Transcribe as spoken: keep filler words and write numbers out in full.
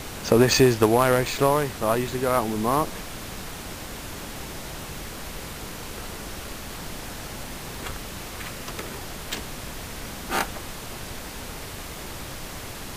So this is the Y-Race slurry that I usually go out with Mark.